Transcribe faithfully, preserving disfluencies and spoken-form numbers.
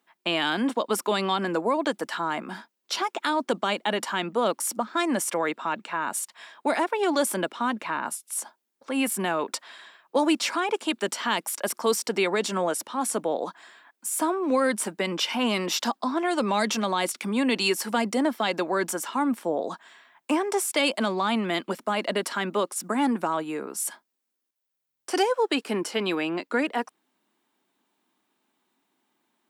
and what was going on in the world at the time, check out the Bite at a Time Books Behind the Story podcast, wherever you listen to podcasts. Please note, while we try to keep the text as close to the original as possible, some words have been changed to honor the marginalized communities who've identified the words as harmful, and to stay in alignment with Bite at a Time Books' brand values. Today we'll be continuing Great Ex-